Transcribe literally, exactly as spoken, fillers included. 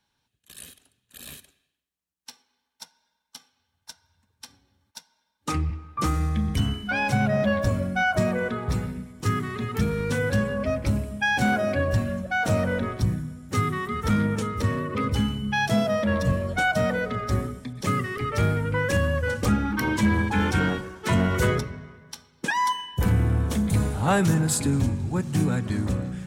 I'm in a stew, what do I do?